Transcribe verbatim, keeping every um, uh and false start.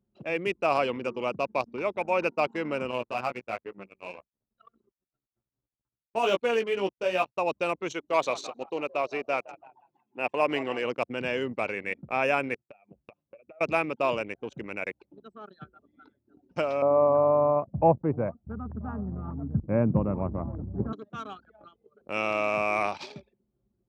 Ei mitään haju, mitä tulee tapahtua. Joko voitetaan kymmenen nolla tai hävitään kymmenen nolla. Paljon peliminuutteja, tavoitteena pysyä kasassa, mutta tunnetaan siitä, että nämä Flamingon ilkat menee ympäri, niin vähän jännittää, mutta täyvät lämmöt alle, niin tuskin menee rikki. Mitä sarjaa katsot? Öö, Office. Vetätkö sängin aamulla? En todellakaan. Mitä olet Taraakasta? Öö,